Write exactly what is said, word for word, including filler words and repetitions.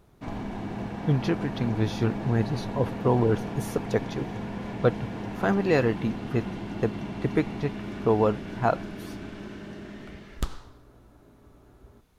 Interpreting visual images of proverbs is subjective, but familiarity with the depicted proverb helps.